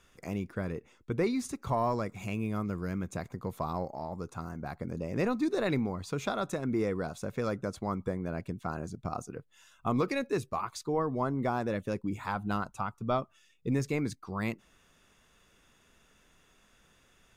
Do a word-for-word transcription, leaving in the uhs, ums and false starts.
any credit, but they used to call like hanging on the rim a technical foul all the time back in the day, and they don't do that anymore. So shout out to N B A refs. I feel like that's one thing that I can find as a positive. I'm um, looking at this box score. One guy that I feel like we have not talked about in this game is Grant